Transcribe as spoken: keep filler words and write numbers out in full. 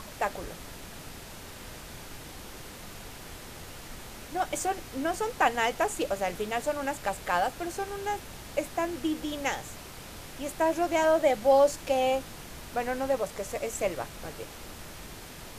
obstáculo. No, son, no son tan altas, sí, o sea, al final son unas cascadas, pero son unas, están divinas. Y estás rodeado de bosque, bueno, no de bosque, es, es selva, más bien.